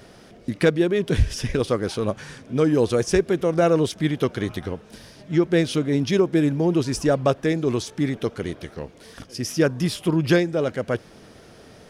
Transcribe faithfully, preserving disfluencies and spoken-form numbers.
Il cambiamento, sì, lo so che sono noioso, è sempre tornare allo spirito critico. Io penso che in giro per il mondo si stia abbattendo lo spirito critico, si stia distruggendo la capacità